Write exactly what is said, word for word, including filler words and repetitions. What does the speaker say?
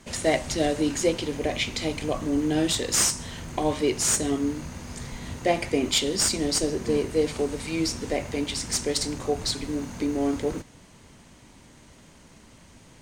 that uh, the executive would actually take a lot more notice of its um, backbenchers, you know, so that the, therefore the views that the backbenchers expressed in caucus would be more important.